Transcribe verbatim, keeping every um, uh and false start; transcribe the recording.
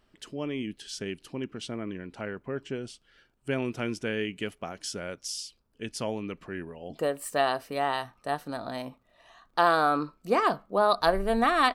twenty, you save twenty percent on your entire purchase. Valentine's Day, gift box sets, it's all in the pre-roll. Good stuff. Yeah, definitely. Um, yeah, well, other than that,